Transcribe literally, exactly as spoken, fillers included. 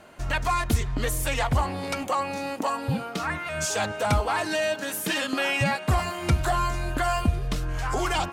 The party, me say a pong pong pong. Shut the wale, me say me a kong kong kong. Who that?